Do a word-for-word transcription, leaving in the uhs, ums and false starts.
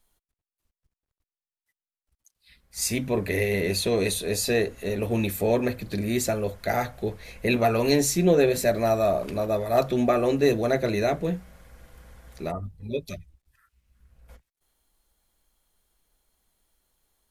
Sí, porque eso, eso ese, eh, los uniformes que utilizan, los cascos, el balón en sí no debe ser nada, nada barato, un balón de buena calidad, pues, la pelota.